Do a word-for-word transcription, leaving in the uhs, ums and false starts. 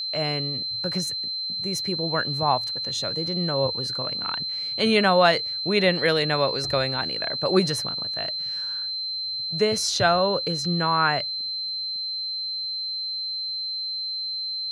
and because these people weren't involved with the show. They didn't know what was going on. And you know what? We didn't really know what was going on either, but we just went with it. This show is not